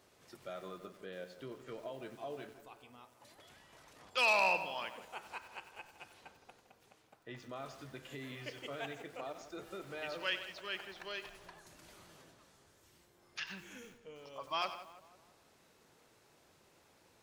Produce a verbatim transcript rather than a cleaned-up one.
It's a battle of the best. Do it, Phil. Hold him, hold him. Fuck him up. Oh my god. He's mastered the keys. If only he could master the mouse. He's weak, he's weak, he's weak. uh, I've mastered.